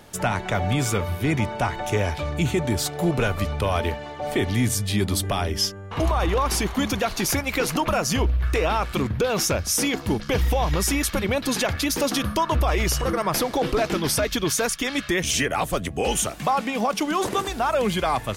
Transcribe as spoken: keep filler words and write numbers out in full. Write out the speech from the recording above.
Está a camisa Veritacare e redescubra a vitória. Feliz Dia dos Pais. O maior circuito de artes cênicas do Brasil. Teatro, dança, circo, performance e experimentos de artistas de todo o país. Programação completa no site do Sesc M T. Girafa de bolsa? Barbie e Hot Wheels dominaram girafas.